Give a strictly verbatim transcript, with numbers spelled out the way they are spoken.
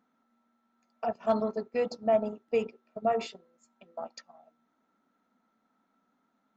I've handled a good many big promotions in my time.